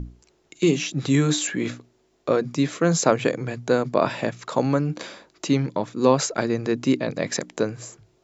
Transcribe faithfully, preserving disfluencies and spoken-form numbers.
each deals with A different subject matter but have common theme of loss identity and acceptance